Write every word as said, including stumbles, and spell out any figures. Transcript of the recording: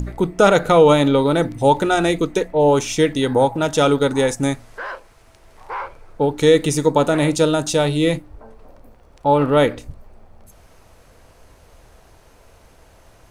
कुत्ता रखा हुआ है इन लोगों ने, भौंकना नहीं कुत्ते। ओह शिट, ये भौंकना चालू कर दिया इसने। ओके, किसी को पता नहीं चलना चाहिए। All right,